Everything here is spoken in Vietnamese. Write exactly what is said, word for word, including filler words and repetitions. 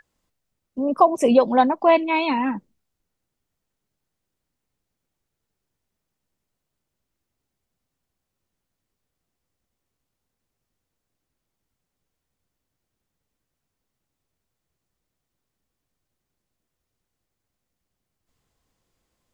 Ừ, không sử dụng là nó quên ngay à.